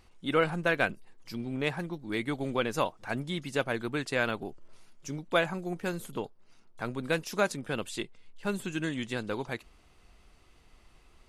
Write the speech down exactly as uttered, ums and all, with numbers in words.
일월 한 달간 중국 내 한국 외교공관에서 단기 비자 발급을 제한하고 중국발 항공 편수도 당분간 추가 증편 없이 현 수준을 유지한다고 밝혔습니다.